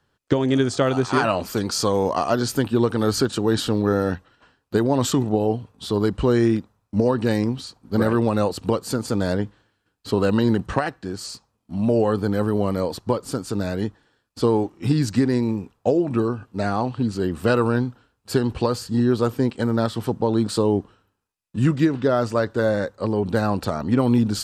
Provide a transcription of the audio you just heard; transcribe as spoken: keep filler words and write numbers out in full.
going into the start of this year? I don't think so. I just think you're looking at a situation where they won a Super Bowl, so they played more games than right. everyone else but Cincinnati. So that means they practice more than everyone else but Cincinnati. So he's getting older now. He's a veteran, ten plus years, I think, in the National Football League. So you give guys like that a little downtime. You don't need to